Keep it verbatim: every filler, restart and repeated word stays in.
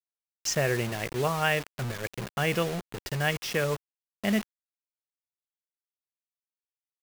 Saturday Night Live, American Idol, The Tonight Show, and it